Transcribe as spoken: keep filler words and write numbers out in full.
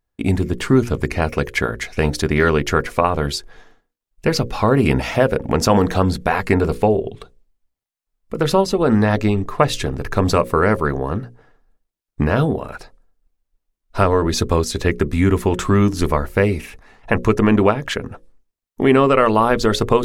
into the truth of the Catholic Church, thanks to the early church fathers, there's a party in heaven when someone comes back into the fold. But there's also a nagging question that comes up for everyone. Now what? How are we supposed to take the beautiful truths of our faith and put them into action? We know that our lives are supposed